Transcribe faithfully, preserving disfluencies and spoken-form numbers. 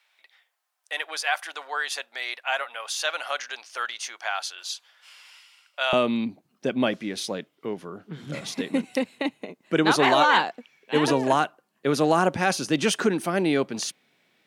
and it was after the Warriors had made, I don't know, seven hundred thirty-two passes. Um, um that might be a slight over uh, statement, but it was a lot. lot. It was a lot. It was a lot of passes. They just couldn't find any open space.